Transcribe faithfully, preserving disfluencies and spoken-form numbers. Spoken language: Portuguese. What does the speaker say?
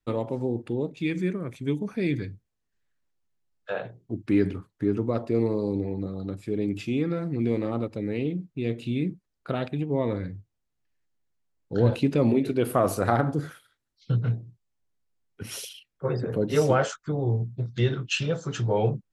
A Europa voltou, aqui virou, aqui virou o rei, velho. É. O Pedro. Pedro bateu no, no- na, na Fiorentina, não deu nada também. E aqui, craque de bola, velho. Ou aqui tá muito defasado. Pois Você é. pode Eu ser. acho que o, o Pedro tinha futebol,